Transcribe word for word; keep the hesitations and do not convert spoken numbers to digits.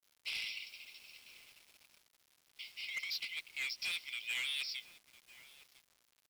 It's definitely awesome.